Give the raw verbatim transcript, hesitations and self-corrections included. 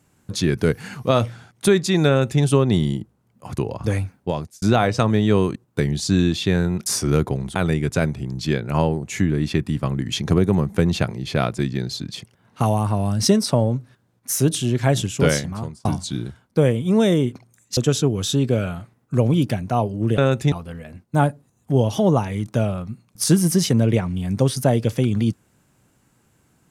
解对，呃，最近呢，听说你好多啊，对，哇，职涯上面又等于是先辞了工作，按了一个暂停键，然后去了一些地方旅行，可不可以跟我们分享一下这件事情？好啊，好啊，先从辞职开始说起吗？从辞职，对，因为就是我是一个容易感到无聊的人，呃、那我后来的辞职之前的两年都是在一个非盈利。